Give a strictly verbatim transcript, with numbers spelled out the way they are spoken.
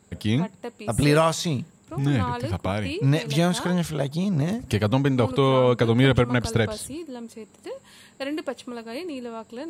Εκεί. Θα πληρώσει. Ναι, τι θα πάρει. Ναι, δυόμισι χρόνια φυλακή, ναι. Και εκατόν πενήντα οκτώ εκατομμύρια πρέπει να επιστρέψει.